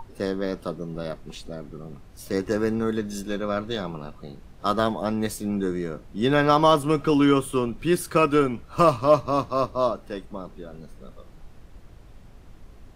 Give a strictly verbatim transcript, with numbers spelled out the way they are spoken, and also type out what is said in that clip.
T V tadında yapmışlardır onu. S T V'nin öyle dizileri vardı ya amına koyayım. Adam annesini dövüyor. Yine namaz mı kılıyorsun pis kadın? Ha ha ha ha ha. Tekme atıyor annesine falan.